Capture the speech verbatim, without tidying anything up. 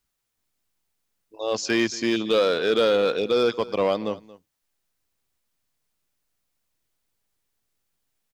No, sí, sí, la- era, era de contrabando.